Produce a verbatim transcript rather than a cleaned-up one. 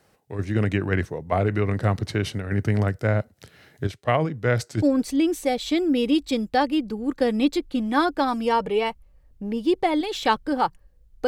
or if you're going to get ready for a bodybuilding competition or anything like that, it's probably best to... counselling session मेरी चिंता गी दूर करने च किन्ना कामयाब रेहा ऐ। मिगी पैह्लें शक्क हा